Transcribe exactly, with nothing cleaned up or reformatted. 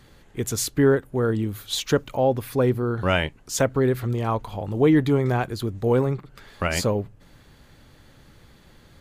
It's a spirit where you've stripped all the flavor, right. separated from the alcohol. And the way you're doing that is with boiling. Right. So